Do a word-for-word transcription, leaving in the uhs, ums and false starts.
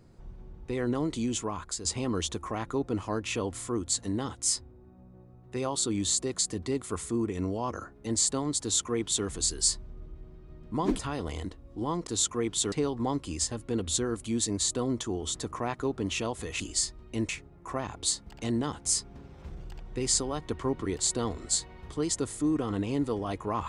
They are known to use rocks as hammers to crack open hard-shelled fruits and nuts. They also use sticks to dig for food and water, and stones to scrape surfaces. In Thailand, long to scrape tailed monkeys have been observed using stone tools to crack open shellfish, and crabs, and nuts. They select appropriate stones, place the food on an anvil-like rock,